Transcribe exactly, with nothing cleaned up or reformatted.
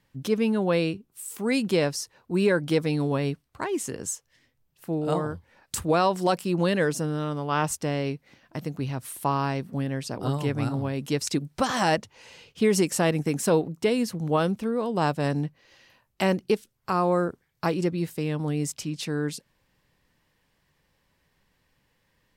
giving away free gifts, we are giving away prizes for oh. twelve lucky winners. And then on the last day, I think we have five winners that we're oh, giving wow. away gifts to. But here's the exciting thing. So days one through eleven, and if our I E W families, teachers,